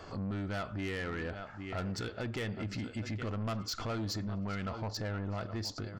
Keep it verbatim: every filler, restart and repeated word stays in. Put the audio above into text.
and move out the area. And uh, again, if you if you've got a month's closing and we're in a hot area like this, but